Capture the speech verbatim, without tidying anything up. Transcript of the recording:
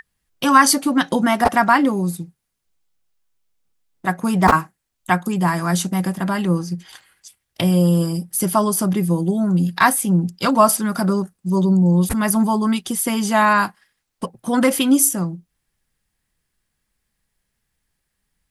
Eu acho que o, me- o mega trabalhoso pra cuidar, pra cuidar, eu acho mega trabalhoso. É, você falou sobre volume. Assim, eu gosto do meu cabelo volumoso, mas um volume que seja co- com definição.